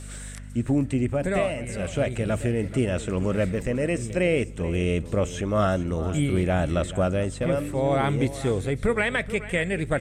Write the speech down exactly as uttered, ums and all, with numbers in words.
i punti di partenza, però, cioè che la Fiorentina se lo vorrebbe tenere stretto, che il prossimo anno costruirà la squadra insieme a lui, ambiziosa. Il problema è che Kenny